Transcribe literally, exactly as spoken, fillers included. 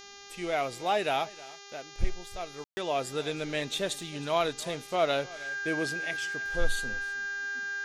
A few hours later, that people started to realise that in the Manchester United team photo, there was an extra person.